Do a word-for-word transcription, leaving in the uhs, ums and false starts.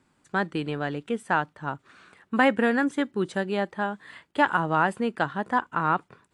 देने वाले के साथ था। भाई ब्रनम से पूछा गया था, क्या आवाज ने कहा था आप